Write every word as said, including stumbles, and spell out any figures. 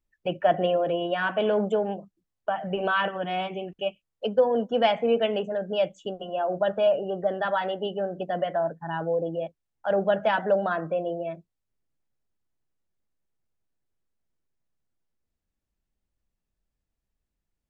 दिक्कत नहीं हो रही यहाँ पे। लोग जो ब- बीमार हो रहे हैं जिनके, एक तो उनकी वैसे भी कंडीशन उतनी अच्छी नहीं है, ऊपर से ये गंदा पानी पी के उनकी तबीयत और खराब हो रही है। और ऊपर से आप लोग मानते नहीं है।